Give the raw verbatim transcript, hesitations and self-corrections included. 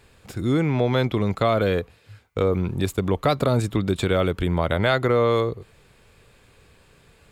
În momentul în care este blocat tranzitul de cereale prin Marea Neagră,